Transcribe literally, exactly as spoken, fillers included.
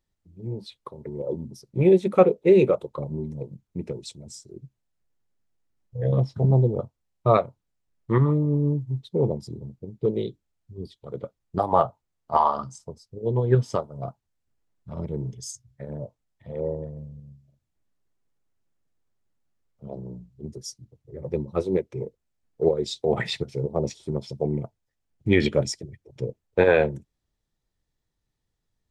ミュージカルはいいです。ミュージカル映画とかみんな見たりします？いやー、そんなでもない。はい。うーん、そうなんですよね。本当にミュージカルだ。生。ああ、そう、その良さがあるんですね。ええ、あの、いいですね。いや、でも初めてお会いし、お会いしましたよ。お話聞きました。こんなミュージカル好きな人と。ええ、